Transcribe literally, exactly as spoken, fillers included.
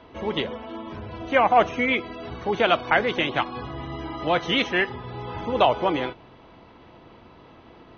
书记，叫号区域出现了排队现象，我及时疏导说明。